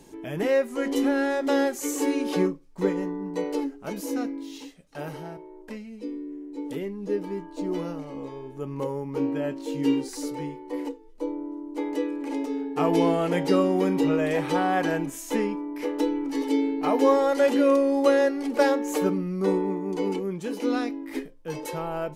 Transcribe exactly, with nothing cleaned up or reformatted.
And every time I see you grin, I'm such a happy individual. The moment that you speak, I wanna go and play hide and seek. I wanna go and bounce the moon just like a tar